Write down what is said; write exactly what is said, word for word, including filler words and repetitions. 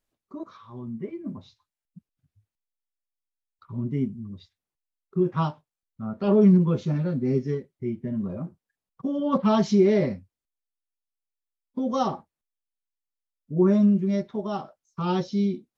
그 가운데 있는 것이다. 가운데 있는 것이다. 그 다 어, 따로 있는 것이 아니라 내재되어 있다는 거예요. 토사시에 토가 오행 중에 토가 사시